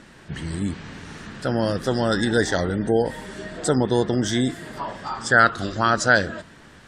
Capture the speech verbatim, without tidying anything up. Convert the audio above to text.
便宜，这么这么一个小人锅，这么多东西，加同花菜。